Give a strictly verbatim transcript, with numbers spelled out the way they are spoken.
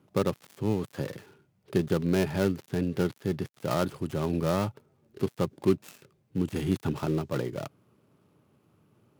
پر افسوس ہے کہ جب میں ہیلتھ سینٹر سے ڈسچارج ہو جاؤں گا تو سب کچھ مجھے ہی سنبھالنا پڑے گا۔